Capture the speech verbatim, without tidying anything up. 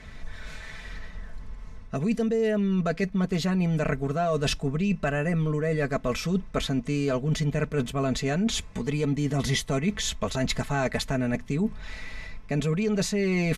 Avui també amb aquest mateix ànim de recordar o descobrir pararem l'orella cap al sud per sentir alguns intèrprets valencians, podríem dir dels històrics, pels anys que fa que estan en actiu, que ens haurien de ser